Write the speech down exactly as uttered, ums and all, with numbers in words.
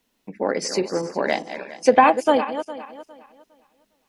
for is super important. So that's like